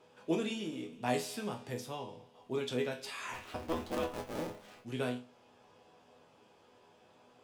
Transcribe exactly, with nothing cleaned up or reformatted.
오늘 이 말씀 앞에서 오늘 저희가 잘 한번 돌아보고 우리가